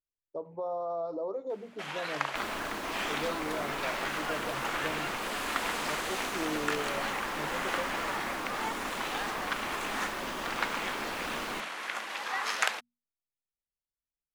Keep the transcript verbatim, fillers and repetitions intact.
طب آه، لو رجع بيك الزمن وقال لي يعني لو عديت ارجع بالزمن هتخش مكان تاني؟